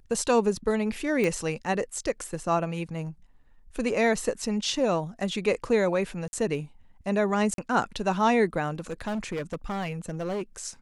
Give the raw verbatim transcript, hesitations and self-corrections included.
The stove is burning furiously at its sticks this autumn evening, for the air sits in chill as you get clear away from the city, and are rising up to the higher ground of the country of the pines and the lakes.